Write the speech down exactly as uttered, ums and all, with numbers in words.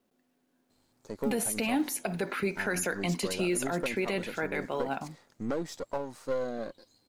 The stamps of the precursor entities are treated further below. Most of uh,